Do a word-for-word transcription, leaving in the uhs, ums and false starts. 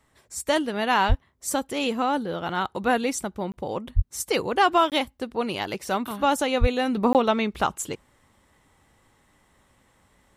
Ställde mig där, satte i hörlurarna och började lyssna på en podd. Stod där bara rätt upp och ner liksom. Ja. Bara så jag ville ändå behålla min plats liksom.